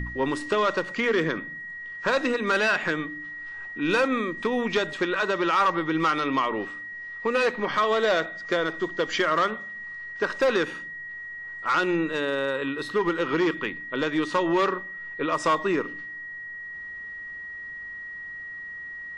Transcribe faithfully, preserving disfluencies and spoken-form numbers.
ومستوى تفكيرهم. هذه الملاحم لم توجد في الأدب العربي بالمعنى المعروف. هناك محاولات كانت تكتب شعرا تختلف عن الأسلوب الإغريقي الذي يصور الأساطير.